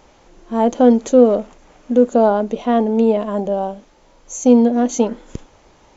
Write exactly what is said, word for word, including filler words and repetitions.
I turned to look behind me and see nothing.